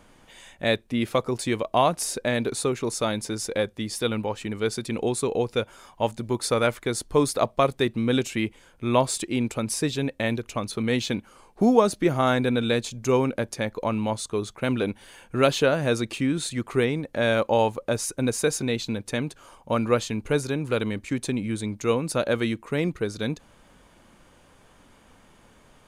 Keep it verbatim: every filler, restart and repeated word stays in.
at the Faculty of Arts and Social Sciences at the Stellenbosch University, and also author of the book South Africa's Post-Apartheid Military Lost in Transition and Transformation. Who was behind an alleged drone attack on Moscow's Kremlin? Russia has accused Ukraine uh, of as an assassination attempt on Russian President Vladimir Putin using drones. However, Ukraine President